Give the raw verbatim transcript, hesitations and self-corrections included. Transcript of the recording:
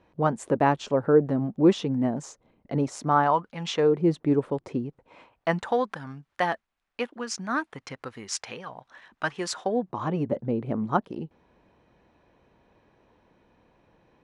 Once the bachelor heard them wishing this, and he smiled and showed his beautiful teeth, and told them that it was not the tip of his tail, but his whole body that made him lucky.